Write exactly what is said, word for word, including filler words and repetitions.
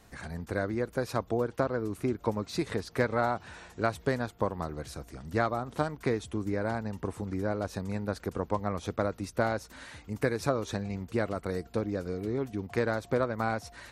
dejan entreabierta esa puerta a reducir, como exige Esquerra, las penas por malversación. Ya avanzan que estudiarán en profundidad las enmiendas que propongan los separatistas interesados en limpiar la trayectoria de Oriol Junqueras, pero además